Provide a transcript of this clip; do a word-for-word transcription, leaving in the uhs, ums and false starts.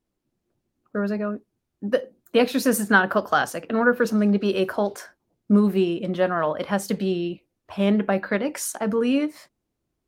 Where was I going? The The Exorcist is not a cult classic. In order for something to be a cult movie in general, it has to be panned by critics, I believe.